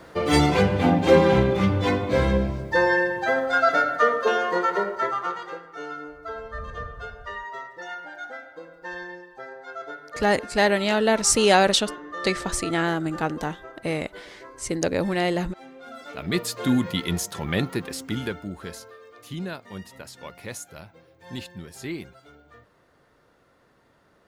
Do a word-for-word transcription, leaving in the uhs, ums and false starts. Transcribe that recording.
Claro, claro, ni hablar. Sí, a ver, yo estoy fascinada, me encanta. Eh, siento que es una de las... Damit du die Instrumente des Bilderbuches Tina und das Orchester nicht nur sehen,